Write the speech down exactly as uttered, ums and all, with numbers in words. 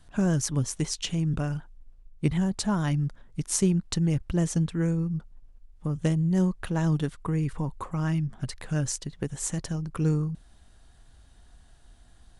Hers was this chamber. In her time it seemed to me a pleasant room, for then no cloud of grief or crime had cursed it with a settled gloom.